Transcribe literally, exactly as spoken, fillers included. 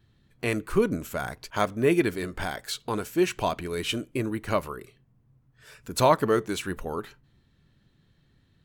and could in fact have negative impacts on a fish population in recovery. To talk about this report,